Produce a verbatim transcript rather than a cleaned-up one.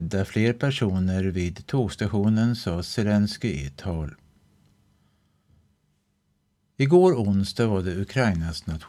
där fler personer vid tågstationen sa Zelensky i ett tal. Igår onsdag var det Ukrainas nationaldag.